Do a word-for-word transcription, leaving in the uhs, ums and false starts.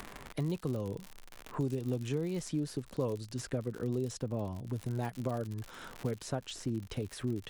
and Niccolo, who the luxurious use of cloves discovered earliest of all, within that garden where such seed takes root,